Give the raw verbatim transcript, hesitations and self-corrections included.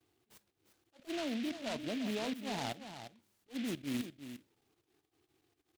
But you know, in this problem, we also have A D D.